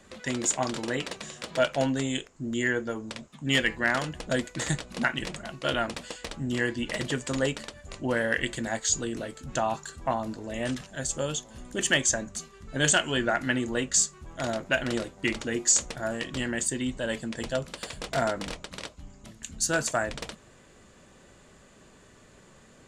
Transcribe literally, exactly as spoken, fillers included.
things on the lake, but only near the near the ground, like not near the ground, but um near the edge of the lake, where it can actually like dock on the land, I suppose, which makes sense. And there's not really that many lakes, uh, that many like big lakes uh, near my city that I can think of, um, so that's fine.